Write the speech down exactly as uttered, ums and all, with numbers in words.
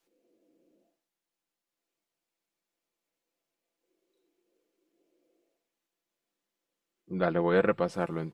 Dale, voy a repasarlo.